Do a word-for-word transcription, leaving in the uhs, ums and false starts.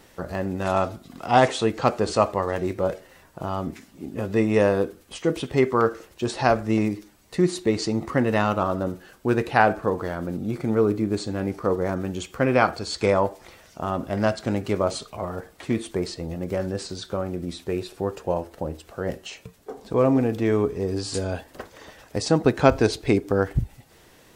And uh, I actually cut this up already, but um, you know, the uh, strips of paper just have the tooth spacing printed out on them with a C A D program, and you can really do this in any program and just print it out to scale, um, and that's going to give us our tooth spacing. And again, this is going to be spaced for twelve points per inch. So what I'm going to do is uh, I simply cut this paper